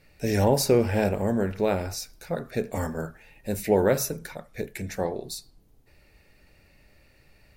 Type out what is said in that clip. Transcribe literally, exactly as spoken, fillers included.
They also had armored glass, cockpit armor, and fluorescent cockpit controls.